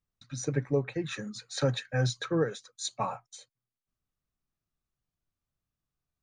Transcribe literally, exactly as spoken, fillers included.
specific locations such as tourist spots.